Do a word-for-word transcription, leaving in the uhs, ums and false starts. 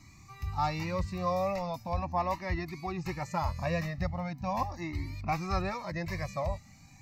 Aí o senhor, o doutor nos falou que a gente pode se casar. Aí a gente aproveitou e graças a Deus a gente casou.